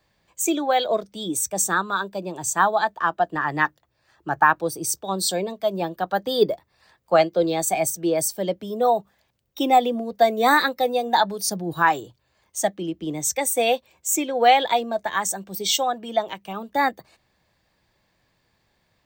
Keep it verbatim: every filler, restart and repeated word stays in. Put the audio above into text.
Si Luel Ortiz kasama ang kanyang asawa at apat na anak, matapos sponsor ng kanyang kapatid. Kwento niya sa S B S Filipino, kinalimutan niya ang kanyang naabot sa buhay. Sa Pilipinas kasi, si Luel ay mataas ang posisyon bilang accountant